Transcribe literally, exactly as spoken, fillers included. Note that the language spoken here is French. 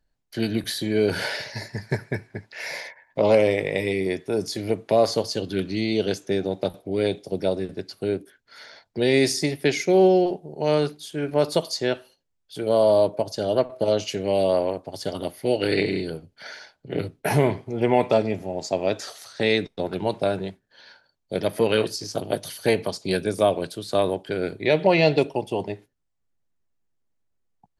Plus luxueux. Ouais et te tu veux pas sortir du lit, rester dans ta couette, regarder des trucs. Mais s'il fait chaud, ouais, tu vas sortir. Tu vas partir à la plage, tu vas partir à la forêt, heu heu, les montagnes vont ça va être frais dans les montagnes. Heu, la forêt aussi, ça va être frais parce qu'il y a des arbres et tout ça, donc heu, il y a moyen de contourner.